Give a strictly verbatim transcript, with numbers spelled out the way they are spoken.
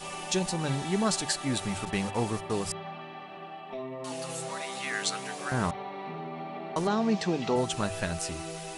Gentlemen, you must excuse me for being over-philosophical. forty years underground. Allow me to indulge my fancy